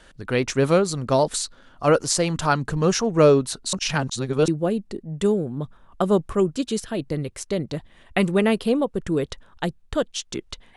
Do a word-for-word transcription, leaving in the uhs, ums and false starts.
The great rivers and gulfs are at the same time commercial roads such as the white dome of a prodigious height and extent, and when I came up to it, I touched it,